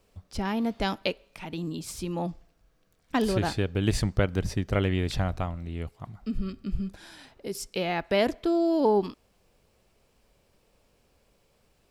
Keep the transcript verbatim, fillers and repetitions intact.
Chinatown è carinissimo. Allora, sì, sì, è bellissimo perdersi tra le vie di Chinatown lì. Io, uh-huh, uh-huh. È aperto